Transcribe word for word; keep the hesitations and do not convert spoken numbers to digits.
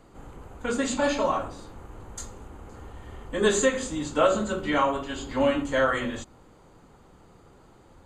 Because they specialize. In the sixties, dozens of geologists joined Carey and his